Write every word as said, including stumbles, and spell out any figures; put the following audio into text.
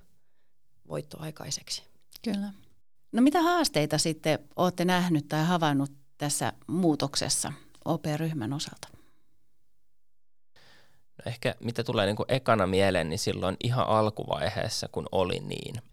voitto aikaiseksi. Kyllä. No mitä haasteita sitten olette nähnyt tai havainnut tässä muutoksessa O P-ryhmän osalta? No ehkä mitä tulee niin kuin ekana mieleen, niin silloin ihan alkuvaiheessa, kun oli niin,